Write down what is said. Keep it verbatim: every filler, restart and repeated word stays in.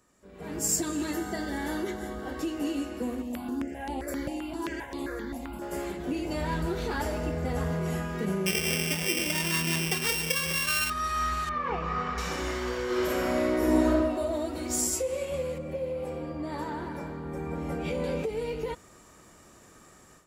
Samantalang paghingi ko ng kalayaan, minamahal kita, pero kailangan taas ka na. Huwag mong isipin na hindi ka